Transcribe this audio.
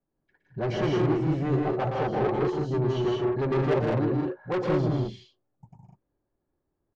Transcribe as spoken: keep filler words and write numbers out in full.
La chaîne est diffusée à partir de votre site d'émission, le média de Watini.